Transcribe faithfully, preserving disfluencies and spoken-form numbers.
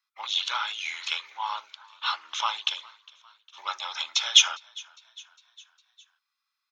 我而家喺愉景灣恒輝徑附近有停車場。